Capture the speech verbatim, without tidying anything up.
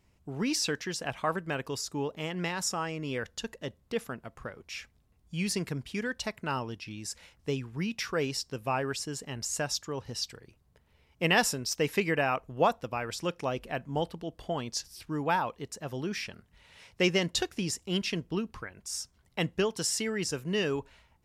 Researchers at Harvard Medical School and Mass Eye and Ear took a different approach. Using computer technologies, they retraced the virus's ancestral history. In essence, they figured out what the virus looked like at multiple points throughout its evolution. They then took these ancient blueprints and built a series of new,